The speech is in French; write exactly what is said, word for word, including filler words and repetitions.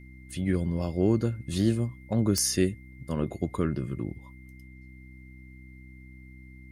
Figure noiraude, vive, engoncée dans le gros col de velours.